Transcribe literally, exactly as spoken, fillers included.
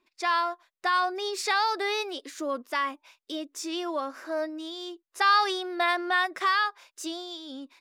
找到你手对你说在一起，我和你早已慢慢靠近。